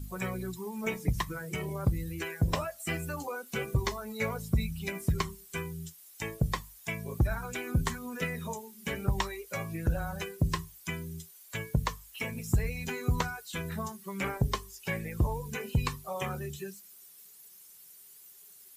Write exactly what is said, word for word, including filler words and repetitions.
For now your rumors explain you a billion. What is the worth of the one you're speaking to? What value do they hold in the weight of your lies? Can they save you out your compromise? Can they hold the heat or are they just